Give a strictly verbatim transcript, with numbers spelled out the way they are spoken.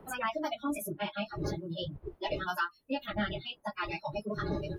จะย้ายขึ้นมาเป็นห้องเจ็ดศูนย์แปดให้ค่ะดิฉันดูเองแล้วเดี๋ยวทางเราจะเรียกพนักงานเนี่ยให้จัดการย้ายของให้คุณลูกค้าเลย